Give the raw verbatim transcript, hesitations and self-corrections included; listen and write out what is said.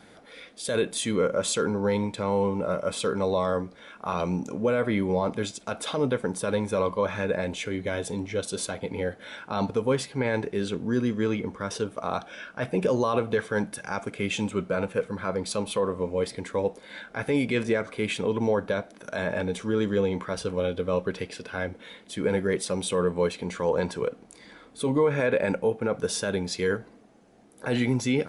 set it to a, a certain ringtone, a, a certain alarm, um, whatever you want. There's a ton of different settings that I'll go ahead and show you guys in just a second here. Um, but the voice command is really, really impressive. Uh, I think a lot of different applications would benefit from having some sort of a voice control. I think it gives the application a little more depth, and it's really, really impressive when a developer takes the time to integrate some sort of voice control into it. So we'll go ahead and open up the settings here. As you can see,